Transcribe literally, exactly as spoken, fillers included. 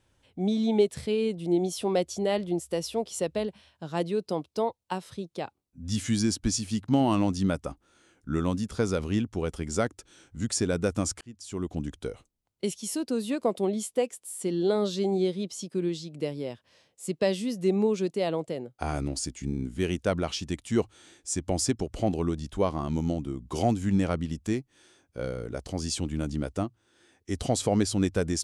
millimétré d'une émission matinale d'une station qui s'appelle Radio Tam-Tam Africa. Diffusée spécifiquement un lundi matin. Le lundi treize avril, pour être exact, vu que c'est la date inscrite sur le conducteur. Et ce qui saute aux yeux quand on lit ce texte, c'est l'ingénierie psychologique derrière. C'est pas juste des mots jetés à l'antenne. Ah non, c'est une véritable architecture. C'est pensé pour prendre l'auditoire à un moment de grande vulnérabilité, euh, la transition du lundi matin, et transformer son état d'esprit